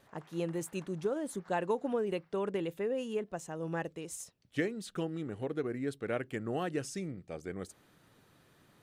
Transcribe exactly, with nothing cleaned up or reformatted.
a quien destituyó de su cargo como director del F B I el pasado martes. James Comey mejor debería esperar que no haya cintas de nuestra